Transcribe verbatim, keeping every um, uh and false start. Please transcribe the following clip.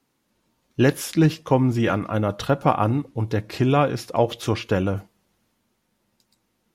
Letztlich kommen sie an einer Treppe an und der Killer ist auch zur Stelle.